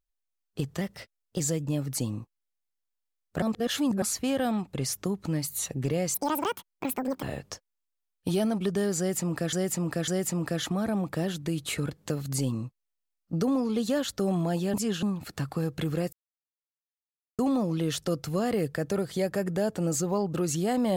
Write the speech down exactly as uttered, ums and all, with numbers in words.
И так изо дня в день. Промпдашвинь сферам, преступность, грязь и разврат располагают. Я наблюдаю за этим, за этим, за этим кошмаром каждый чертов день. Думал ли я, что моя жизнь в такое превратится? Думал ли, что твари, которых я когда-то называл друзьями,